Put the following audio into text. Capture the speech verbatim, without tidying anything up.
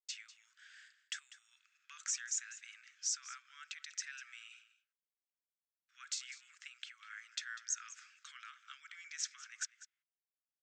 you to box yourself in. So I want you to tell me what you think you are in terms of color. And we're doing this for an experiment.